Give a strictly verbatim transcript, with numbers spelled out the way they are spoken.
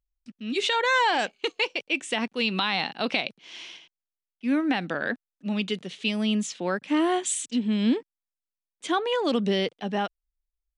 You showed up. Exactly, Maya. Okay. You remember when we did the feelings forecast? Mm-hmm. Tell me a little bit about